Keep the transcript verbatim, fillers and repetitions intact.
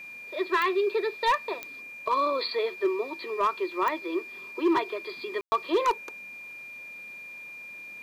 is rising to the surface. Oh, so if the molten rock is rising, we might get to see the volcano.